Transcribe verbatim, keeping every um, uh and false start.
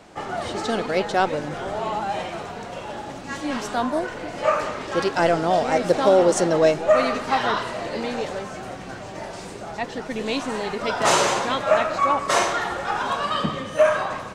She's doing a great job with him. Did you see him stumble? Did he? I don't know. I, the pole was in the way. Well, you recovered immediately. Actually, pretty amazingly to take that jump, next drop.